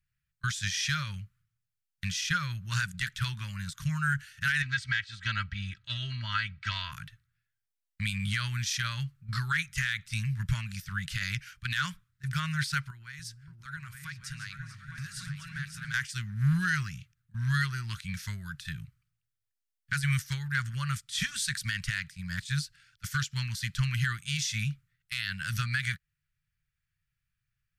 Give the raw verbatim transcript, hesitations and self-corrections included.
versus Show. And Show will have Dick Togo in his corner. And I think this match is going to be, oh my God. I mean, Yo and Show, great tag team, Roppongi three K. But now, they've gone their separate ways. They're going to fight tonight. And this is one match that I'm actually really, really looking forward to. As we move forward, we have one of two six-man tag team matches. The first one will see Tomohiro Ishii and the Mega